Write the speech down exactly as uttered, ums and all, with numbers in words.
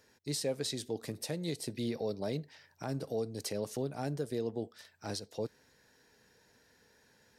These services will continue to be online and on the telephone and available as a podcast.